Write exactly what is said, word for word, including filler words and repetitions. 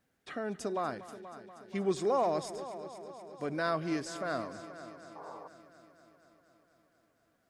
turned to life. He was lost, but now he is found.